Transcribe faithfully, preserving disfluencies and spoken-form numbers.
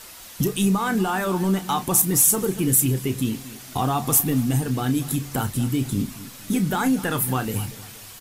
जो ईमान लाए और उन्होंने आपस में सब्र की नसीहतें की और आपस में मेहरबानी की ताकीदें की, ये दाईं तरफ वाले हैं।